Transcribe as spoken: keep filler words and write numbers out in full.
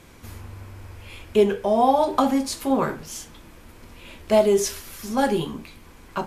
in all of its forms that is flooding a